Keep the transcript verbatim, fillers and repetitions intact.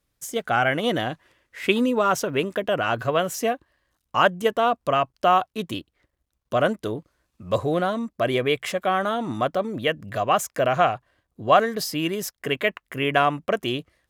अस्य कारणेन श्रीनिवासवेङ्कटराघवनस्य आद्यता प्राप्ता इति, परन्तु बहूनां पर्यवेक्षकाणां मतं यत् गवास्करः वर्ल्ड् सीरीस् क्रिकेट् क्रीडां प्रति